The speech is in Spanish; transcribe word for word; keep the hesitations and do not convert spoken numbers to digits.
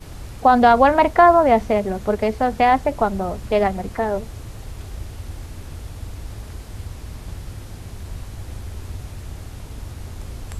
Cuando hago el mercado de hacerlo, porque eso se hace cuando llega al mercado.